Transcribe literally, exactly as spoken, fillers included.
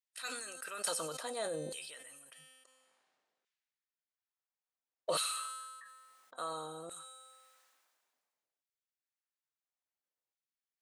타는 그런 자전거 타냐는 얘기야, 내 말은. 어. 아.